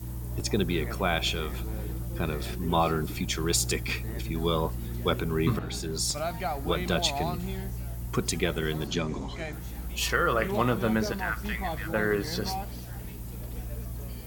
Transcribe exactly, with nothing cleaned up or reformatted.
it's going to be a clash of kind of modern futuristic, if you will, weaponry versus what Dutch can put together in the jungle. Sure, like one of them is adapting and the other is just